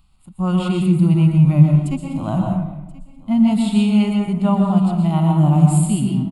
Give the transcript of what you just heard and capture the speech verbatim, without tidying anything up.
Suppose she isn't doing anything very particular, and if she is, it don't much matter that I see.